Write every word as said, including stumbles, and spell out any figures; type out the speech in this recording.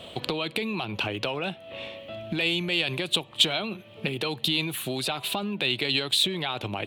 讀到嘅經文提到咧，利未人嘅族長嚟到見負責分地嘅約書亞同埋